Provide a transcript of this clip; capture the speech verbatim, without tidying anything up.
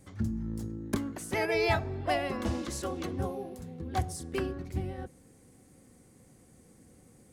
I said, young man, just so you know, let's be clear.